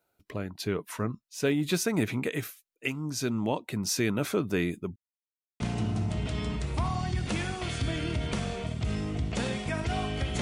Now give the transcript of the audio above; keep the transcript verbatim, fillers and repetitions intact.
playing two up front. So you just think if you can get if Ings and Watkins see enough of the the.